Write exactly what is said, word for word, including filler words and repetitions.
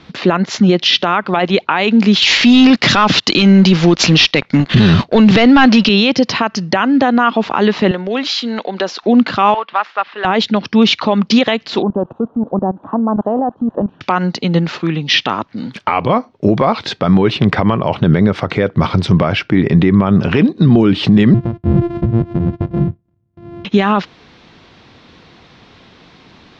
Pflanzen jetzt stark, weil die eigentlich viel Kraft in die Wurzeln stecken. Mhm. Und wenn man die gejätet hat, dann danach auf alle Fälle mulchen, um das Unkraut, was da vielleicht noch durchkommt, direkt zu unterdrücken, und dann kann man relativ entspannt in den Frühling starten. Aber, Obacht, beim Mulchen kann man auch eine Menge verkehrt machen, zum Beispiel indem man Rindenmulch nimmt. Ja,